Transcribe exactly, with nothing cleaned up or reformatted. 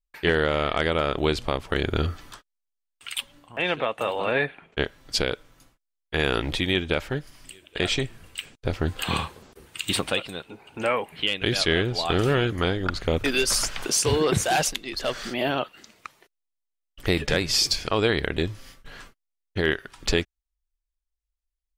Here, uh, I got a whiz pop for you though. Ain't about that life. Here, that's it. And do you need a death ring? Is she? Death ring. He's not taking it. No. He ain't. Are you serious? Alright, Magnum's got. Dude, this this little assassin dude's helping me out. Hey, Diced. Oh, there you are, dude. Here, take.